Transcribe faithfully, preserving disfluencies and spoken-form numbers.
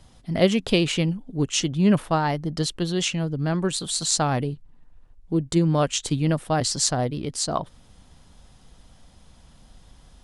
An education which should unify the disposition of the members of society would do much to unify society itself.